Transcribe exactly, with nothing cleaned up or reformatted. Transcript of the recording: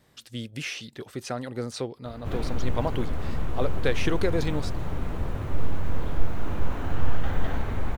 vyšší, ty oficiální organizace na, na to samozřejmě pamatují, ale u té široké veřejnosti